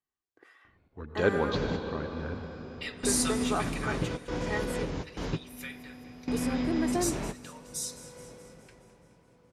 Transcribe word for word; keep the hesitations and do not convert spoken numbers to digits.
We're dead ones then, cried Ned. It was such a magic fancy.